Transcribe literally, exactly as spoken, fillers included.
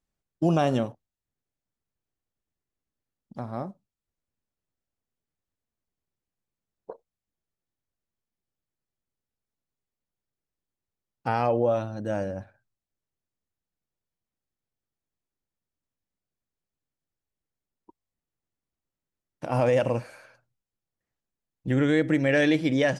Un año. Ajá. Agua, ya, ya. A ver, yo creo que primero elegiría